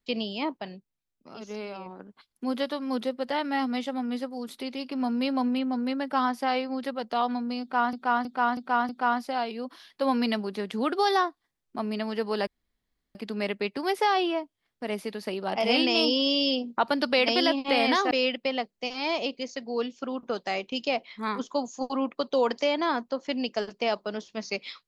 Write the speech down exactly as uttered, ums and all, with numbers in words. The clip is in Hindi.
के नहीं है अपन, अरे इसलिए। यार, मुझे तो मुझे पता है, मैं हमेशा मम्मी से पूछती थी कि मम्मी मम्मी मम्मी मैं कहाँ से आई हूँ, मुझे बताओ मम्मी, कहाँ कहाँ कहाँ कहाँ कहाँ से आई हूँ। तो मम्मी ने मुझे झूठ बोला। मम्मी ने मुझे बोला कि तू मेरे पेटू में से आई है। पर ऐसी तो सही बात है अरे ही नहीं। नहीं, अपन तो पेड़ पे नहीं है लगते हैं ना। ऐसा, पेड़ पे लगते हैं, एक ऐसे गोल फ्रूट होता है, ठीक है। हाँ। उसको फ्रूट को तोड़ते हैं ना, तो फिर निकलते हैं अपन उसमें से।